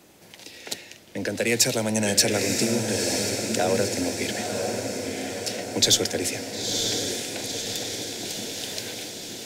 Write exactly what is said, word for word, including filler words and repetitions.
Me encantaría echar la mañana de charla contigo, pero ahora tengo que irme. Mucha suerte, Alicia.